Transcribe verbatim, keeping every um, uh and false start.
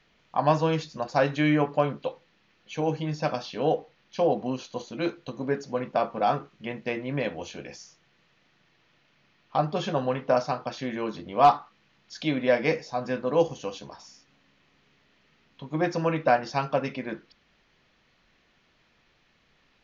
Amazon 輸出の最重要ポイント、商品探しを超ブーストする特別モニタープラン限定にめい募集です。半年のモニター参加終了時には月売上さんぜんドルを保証します。特別モニターに参加できる